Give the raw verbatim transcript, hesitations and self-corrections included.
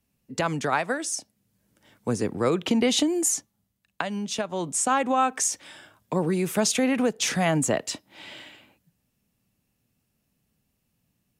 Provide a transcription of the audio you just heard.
Dumb drivers? Was it road conditions? Unshoveled sidewalks? Or were you frustrated with transit?